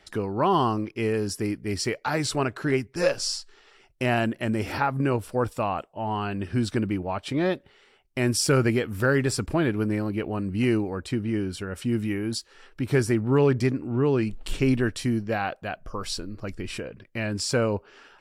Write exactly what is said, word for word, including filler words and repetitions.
go wrong is they, they say, I just want to create this. And, and they have no forethought on who's going to be watching it. And so they get very disappointed when they only get one view or two views or a few views, because they really didn't really cater to that, that person like they should. And so